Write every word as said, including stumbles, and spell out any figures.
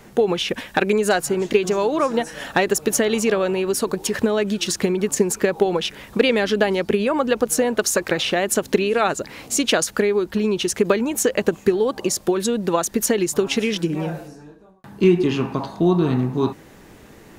помощи организациями третьего уровня, а это специализированная и высокотехнологическая медицинская помощь, время ожидания приема для пациентов сокращается в три раза. Сейчас в краевой клинической больнице этот пилот используют два специалиста учреждения. Эти же подходы они будут